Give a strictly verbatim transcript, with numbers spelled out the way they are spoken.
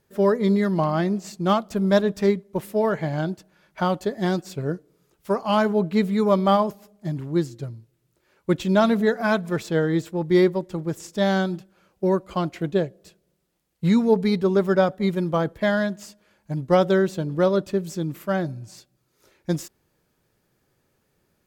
For in your minds, not to meditate beforehand how to answer, for I will give you a mouth and wisdom, which none of your adversaries will be able to withstand or contradict. You will be delivered up even by parents and brothers and relatives and friends. And